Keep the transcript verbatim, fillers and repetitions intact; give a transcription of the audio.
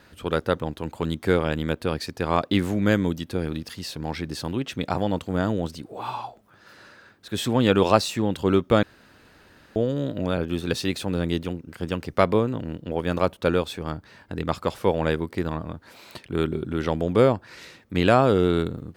autour de la table en tant que chroniqueur et animateur, et cetera, et vous-même, auditeurs et auditrices, mangez des sandwichs, mais avant d'en trouver un où on se dit « waouh !» Parce que souvent, il y a le ratio entre le pain et le bon, on a la sélection des ingrédients, ingrédients qui n'est pas bonne. On, on reviendra tout à l'heure sur un, un des marqueurs forts, on l'a évoqué dans la, le, le, le jambon beurre. Mais là, euh,